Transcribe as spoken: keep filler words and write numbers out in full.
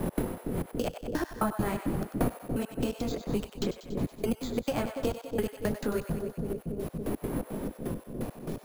The app online communications application initially empty and click through it.